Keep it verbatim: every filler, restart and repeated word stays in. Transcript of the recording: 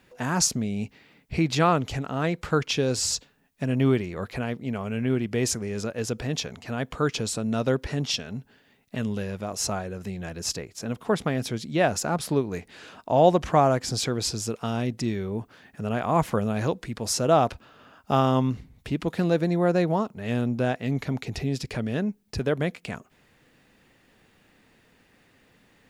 asked me, hey, John, can I purchase an annuity, or can I, you know, an annuity basically is a, is a pension. Can I purchase another pension and live outside of the United States? And of course, my answer is yes, absolutely. All the products and services that I do and that I offer and that I help people set up, um, people can live anywhere they want, and that income continues to come in to their bank account.